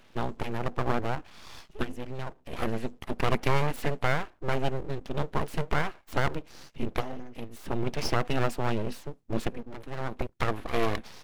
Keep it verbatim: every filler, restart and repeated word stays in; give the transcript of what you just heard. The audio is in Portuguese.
não tem nada para guardar, mas ele não, às vezes o cara quer sentar, mas ele, tu não pode sentar, sabe? Então eles são muito chatos em relação a isso. Você tem que, tem que é,